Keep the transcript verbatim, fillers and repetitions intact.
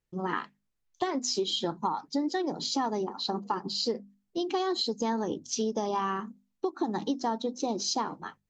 啦。但其实哈，真正有效的养生方式，应该要时间累积的呀，不可能一招就见效嘛。